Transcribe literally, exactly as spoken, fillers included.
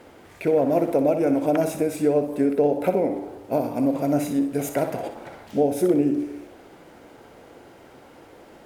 今日はマルタ・マリアの話ですよって言うと、多分あああの話ですかと、もうすぐに